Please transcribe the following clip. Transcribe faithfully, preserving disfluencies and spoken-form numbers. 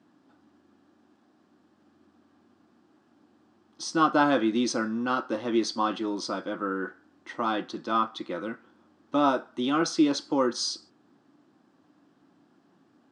It's not that heavy. These are not the heaviest modules I've ever tried to dock together, but the R C S ports